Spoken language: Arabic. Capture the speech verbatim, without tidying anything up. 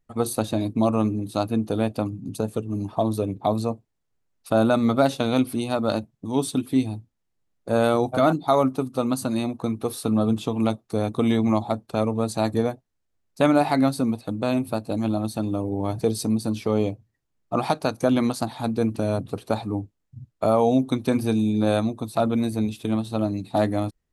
بس عشان يتمرن ساعتين تلاتة، مسافر من محافظة لمحافظة. فلما بقى شغال فيها بقت وصل فيها. آه وكمان حاول تفضل مثلا ايه، ممكن تفصل ما بين شغلك آه كل يوم لو حتى ربع ساعة كده، تعمل أي حاجة مثلا بتحبها ينفع تعملها. مثلا لو هترسم مثلا شوية، أو حتى هتكلم مثلا حد أنت بترتاح له. أو ممكن تنزل، آه، ممكن ساعات بننزل نشتري مثلا حاجة.